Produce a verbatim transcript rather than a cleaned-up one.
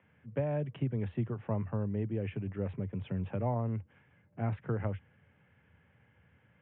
bad keeping a secret from her. Maybe I should address my concerns head on, ask her how